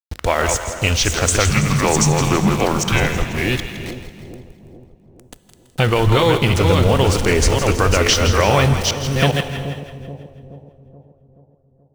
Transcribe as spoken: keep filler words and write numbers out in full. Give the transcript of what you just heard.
Bars and ship has started to close to the world. I will go into the model space of the production drawing and